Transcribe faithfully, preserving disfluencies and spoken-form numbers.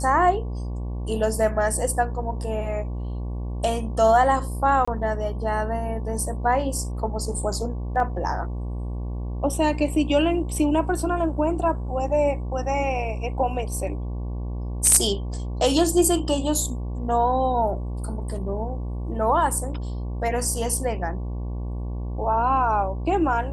Sai y los demás están como que en toda la fauna de allá de, de ese país como si fuese una plaga. O sea que si yo lo en- si una persona lo encuentra, puede, puede eh, comérselo. Sí, ellos dicen que ellos no, como que no lo hacen, pero sí es legal. Wow, qué mal.